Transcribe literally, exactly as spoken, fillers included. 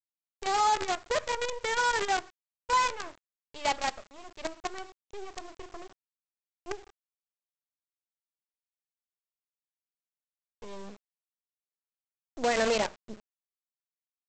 Te odio, yo también te odio. Bueno. Y al rato, mira, ¿quieres comer? Sí, yo también quiero comer. ¿Sí? Mm. Bueno, mira.